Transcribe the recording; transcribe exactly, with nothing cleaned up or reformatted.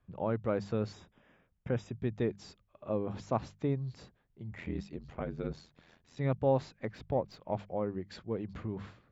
the oil prices precipitates a sustained increase in prices. Singapore's exports of oil rigs will improve.